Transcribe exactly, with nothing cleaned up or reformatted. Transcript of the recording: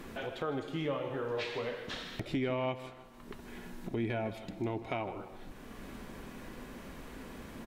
We'll turn the key on here real quick. The key off, we have no power.